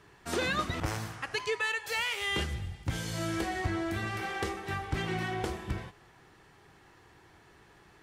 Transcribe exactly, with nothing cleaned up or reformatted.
I think you better dance.